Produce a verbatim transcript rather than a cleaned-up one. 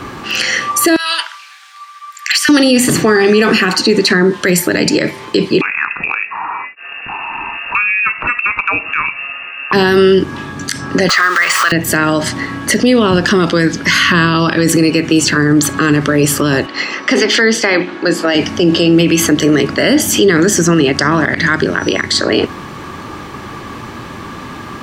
So there's so many uses for them. You don't have to do the charm bracelet idea if you um the charm bracelet itself. It took me a while to come up with how I was going to get these charms on a bracelet, because at first I was like thinking maybe something like this. You know, this was only a dollar at Hobby Lobby actually.